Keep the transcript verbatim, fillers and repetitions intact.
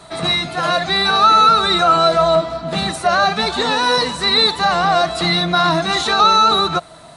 زیتر بیو یارو بی سر بکش زیتر چی محوشو